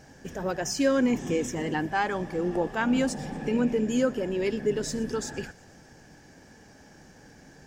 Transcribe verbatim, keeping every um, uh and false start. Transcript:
Estas vacaciones que se adelantaron, que hubo cambios, tengo entendido que a nivel de los centros